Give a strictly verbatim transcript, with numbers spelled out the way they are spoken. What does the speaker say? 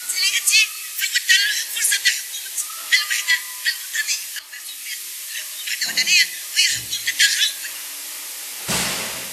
سيدتي فوت فرصة حكومة الوحدة الوطنية أو الحكومة الوحدة الوطنية وهي حكومة التخول.